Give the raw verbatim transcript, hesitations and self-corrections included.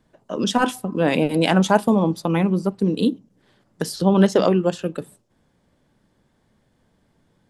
مش عارفة يعني، أنا مش عارفة هما مصنعينه بالظبط من إيه، بس هو مناسب أوي للبشرة الجافة.